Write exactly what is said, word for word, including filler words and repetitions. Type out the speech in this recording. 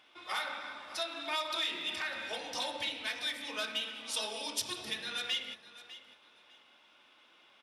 啊，这猫队，你看红头兵来对付人民，手无寸铁的人民。